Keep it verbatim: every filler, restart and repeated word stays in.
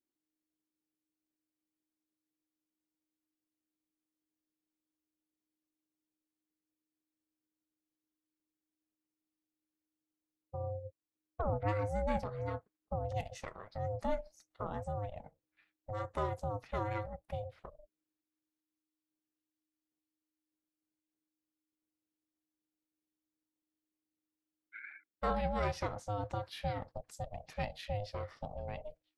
我觉得还是那种还是要顾虑一下嘛，就是你都跑了这么远，然后到了这么漂亮的地方。然后另外想说都去了，我这里可以去一下后面，